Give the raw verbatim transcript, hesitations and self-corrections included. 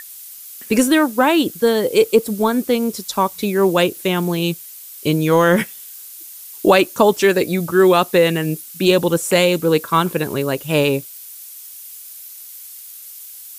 Because they're right. The it, it's one thing to talk to your white family in your white culture that you grew up in and be able to say really confidently, like, hey,